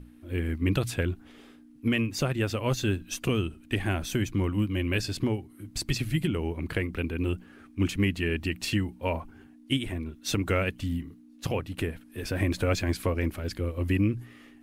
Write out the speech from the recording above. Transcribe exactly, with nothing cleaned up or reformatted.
øh, mindretal. Men så har de altså også strøget det her søgsmål ud med en masse små specifikke love omkring blandt andet multimediedirektiv og e-handel, som gør, at de tror, de kan altså, have en større chance for rent faktisk at, at vinde.